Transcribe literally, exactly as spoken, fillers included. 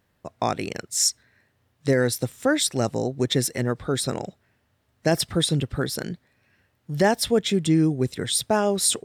audience. There is the first level, which is interpersonal. That's person to person. That's what you do with your spouse